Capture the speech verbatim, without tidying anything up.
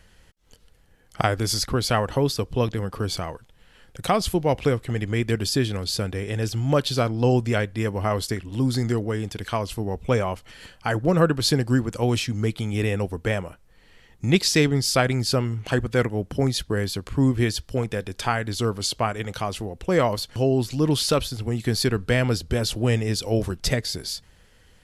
Hi, this is Chris Howard, host of Plugged In with Chris Howard. The College Football Playoff Committee made their decision on Sunday, and as much as I loathe the idea of Ohio State losing their way into the College Football Playoff, I one hundred percent agree with O S U making it in over Bama. Nick Saban citing some hypothetical point spreads to prove his point that the Tide deserve a spot in the College Football Playoffs holds little substance when you consider Bama's best win is over Texas.